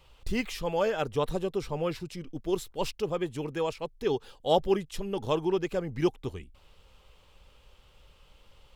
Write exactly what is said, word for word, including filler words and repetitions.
ঠিক সময় আর যথাযথ সময়সূচীর উপর স্পষ্টভাবে জোর দেওয়া সত্ত্বেও অপরিচ্ছন্ন ঘরগুলো দেখে আমি বিরক্ত হই।